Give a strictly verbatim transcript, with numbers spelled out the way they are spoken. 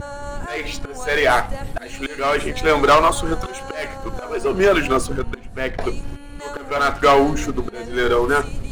da Série A. Acho legal a gente lembrar o nosso retrospecto, tá mais ou menos nosso retrospecto do Campeonato Gaúcho do Brasileirão, né?